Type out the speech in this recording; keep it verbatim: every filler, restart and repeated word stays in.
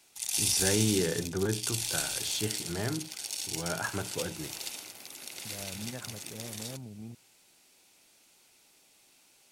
زي الدويتو بتاع الشيخ إمام وأحمد فؤاد نجم. ده مين احمد امام ومين